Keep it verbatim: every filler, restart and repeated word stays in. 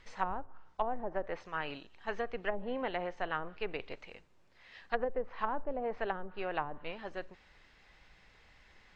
इसहाक और हज़रत इस्माइल हज़रत इब्राहीम अलैहिस्सलाम के बेटे थे। हज़रत इसहाक अलैहिस्सलाम की औलाद में हज़रत